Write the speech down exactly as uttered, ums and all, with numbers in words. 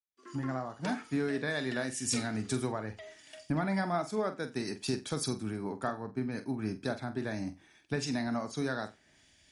မင်္ဂလာပါခင်ဗျာ ဗီအိုအေ တိုင်းရလီလိုက်အစီအစဉ်ကနေကြိုဆိုပါရစေမြန်မာနိုင်ငံမှာအစိုးရတပ်တွေအဖြစ်ထွက်ဆိုသူတွေကိုအကာအကွယ်ပေးမဲ့ဥပဒေပြဋ္ဌာန်းပေးလိုက်ရင်လက်ရှိနိုင်ငံတော်အစိုးရက